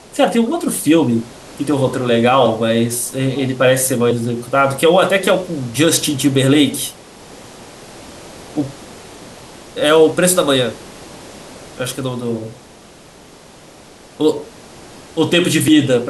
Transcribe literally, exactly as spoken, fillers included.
Cara, tem um outro filme que tem um roteiro legal, mas é, ele parece ser mal executado, que é o, até que é o com Justin Timberlake. O- é o Preço da Manhã. Eu acho que é o nome do. O, o Tempo de Vida.